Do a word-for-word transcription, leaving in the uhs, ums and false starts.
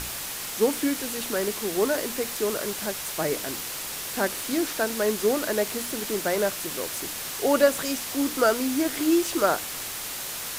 So fühlte sich meine Corona-Infektion an Tag zwei an. Tag vier stand mein Sohn an der Kiste mit den Weihnachtsgewürzen. »Oh, das riecht gut, Mami, hier riech mal!«